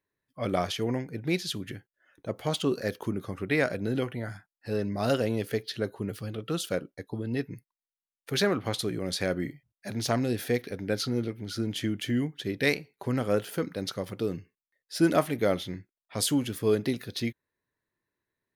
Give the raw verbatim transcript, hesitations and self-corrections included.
og Lars Jonung et metastudie, der påstod at kunne konkludere, at nedlukninger havde en meget ringe effekt til at kunne forhindre dødsfald af covid nitten. For eksempel påstod Jonas Herby, at den samlede effekt af den danske nedlukning siden tyve tyve til i dag kun har reddet fem danskere fra døden. Siden offentliggørelsen har studiet fået en del kritik.